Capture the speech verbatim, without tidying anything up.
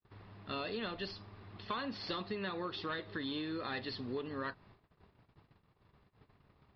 uh, you know, just find something that works right for you. I just wouldn't recommend